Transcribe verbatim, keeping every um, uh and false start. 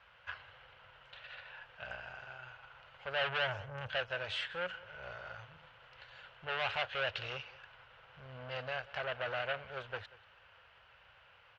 Xudoga ming qadar shukr, muvaffaqiyatli. Meni talabalarim O'zbek